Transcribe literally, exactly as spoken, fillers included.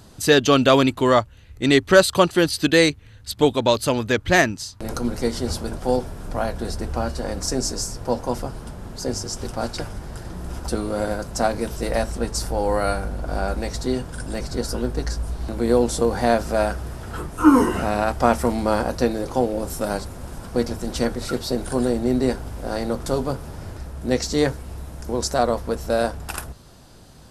Sir John Dawanikura, in a press conference today, spoke about some of their plans. In communications with Paul prior to his departure and since his, Paul Kofa, since his departure, to uh, target the athletes for uh, uh, next year, next year's Olympics. And we also have, uh, uh, apart from uh, attending the Commonwealth uh, Weightlifting Championships in Pune in India uh, in October, next year we'll start off with uh,